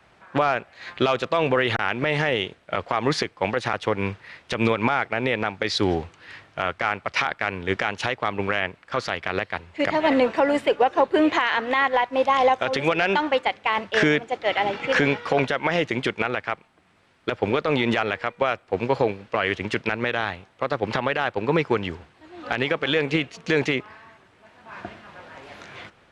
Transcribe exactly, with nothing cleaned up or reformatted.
ว่าเราจะต้องบริหารไม่ให้ความรู้สึกของประชาชนจำนวนมากนั้นเนี่ยนำไปสู่การปะทะกันหรือการใช้ความรุนแรงเข้าใส่กันและกันคือถ้าวันหนึ่งเขารู้สึกว่าเขาพึ่งพาอำนาจรัฐไม่ได้แล้วเขาถึงวันนั้นต้องไปจัดการเองมันจะเกิดอะไรขึ้นคือคงจะไม่ให้ถึงจุดนั้นแหละครับและผมก็ต้องยืนยันแหละครับว่าผมก็คงปล่อยไปถึงจุดนั้นไม่ได้เพราะถ้าผมทำไม่ได้ผมก็ไม่ควรอยู่อันนี้ก็เป็นเรื่องที่เรื่องที่